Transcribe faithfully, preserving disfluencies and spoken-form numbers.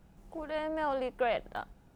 กูได้เมลรีเกรดอะ